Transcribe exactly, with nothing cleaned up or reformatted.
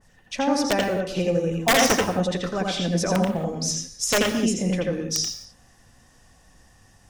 Charles Bagot Cayley also published a collection of his own poems, Psyche's Interludes.